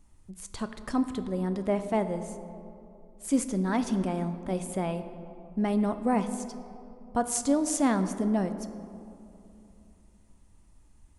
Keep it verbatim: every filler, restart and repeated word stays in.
It's tucked comfortably under their feathers. Sister Nightingale, they say, may not rest, but still sounds the notes